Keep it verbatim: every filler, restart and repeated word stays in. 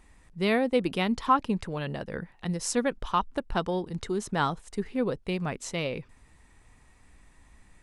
There they began talking to one another, and the servant popped the pebble into his mouth to hear what they might say.